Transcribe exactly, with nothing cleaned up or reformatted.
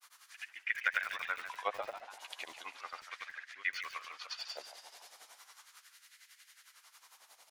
y que esta carta de cosa que me